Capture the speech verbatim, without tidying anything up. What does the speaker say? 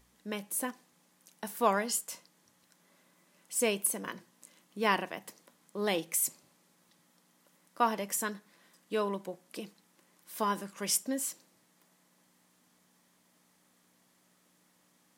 Metsä, a forest. Seitsemän, järvet, lakes. Kahdeksan, joulupukki, Father Christmas.